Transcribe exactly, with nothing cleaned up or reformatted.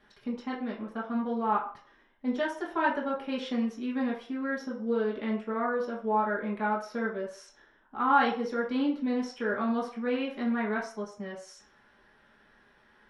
contentment with a humble lot, and justified the vocations even of hewers of wood and drawers of water in God's service, I, his ordained minister, almost rave in my restlessness.